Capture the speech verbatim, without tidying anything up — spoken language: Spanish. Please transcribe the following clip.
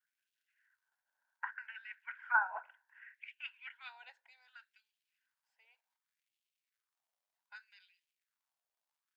Ándale, por favor. Por favor, escríbelo tú. ¿Sí? Ándale.